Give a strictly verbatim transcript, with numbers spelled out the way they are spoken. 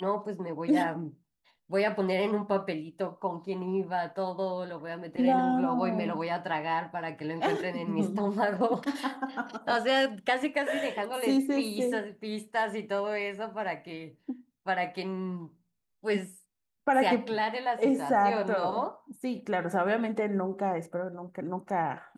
No, pues me voy a, voy a poner en un papelito con quién iba todo, lo voy a meter en un globo y me lo Claro. voy a tragar para que lo encuentren en mi estómago. O sea, casi casi dejándoles Sí, sí, pistas, sí. pistas y todo eso para que, para que mm, pues Para se que, aclare la situación, exacto. ¿no? Sí, claro, o sea, obviamente nunca, espero nunca, nunca